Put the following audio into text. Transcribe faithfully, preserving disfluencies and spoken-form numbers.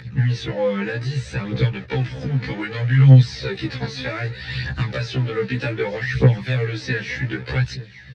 Mis sur euh, l'A dix à hauteur de Pauvrou pour une ambulance qui transférait un patient de l'hôpital de Rochefort vers le C H U de Poitiers.